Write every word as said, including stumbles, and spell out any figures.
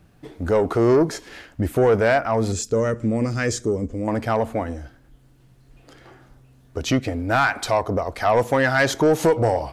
Go Cougs. Before that, I was a star at Pomona High School in Pomona, California. But you cannot talk about California high school football